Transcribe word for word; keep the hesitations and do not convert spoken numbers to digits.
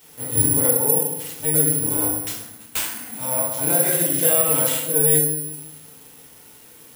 있을 거라고 생각이 듭니다. 아, 갈라디아서 이 장 말씀에